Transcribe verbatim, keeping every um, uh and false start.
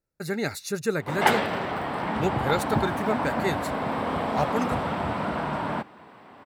ଜାଣି ଆଶ୍ଚର୍ଯ୍ୟ ଲାଗିଲା ଯେ ମୁଁ ଫେରସ୍ତ କରିଥିବା ପ୍ୟାକେଜ ଆପଣଙ୍କ